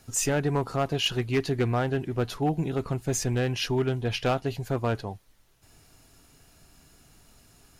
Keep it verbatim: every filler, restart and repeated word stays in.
Sozialdemokratisch regierte Gemeinden übertrugen ihre konfessionellen Schulen der staatlichen Verwaltung.